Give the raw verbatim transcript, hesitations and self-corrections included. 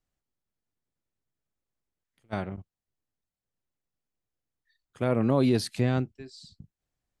Claro, claro, no, y es que antes,